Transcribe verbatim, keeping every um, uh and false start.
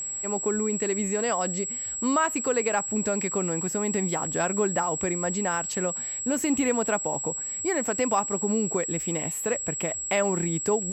Siamo con lui in televisione oggi, ma si collegherà appunto anche con noi. In questo momento è in viaggio, è Argoldau, per immaginarcelo. Lo sentiremo tra poco. Io nel frattempo apro comunque le finestre, perché è un rito.